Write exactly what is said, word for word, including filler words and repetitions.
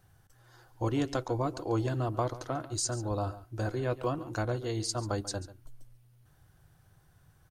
Horietako bat Oihana Bartra izango da, Berriatuan garaia izan baitzen.